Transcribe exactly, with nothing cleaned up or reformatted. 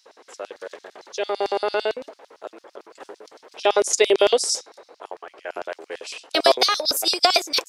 outside right now. John. I'm, I'm John Stamos. Oh my god, I wish. And with oh. that, we'll see you guys next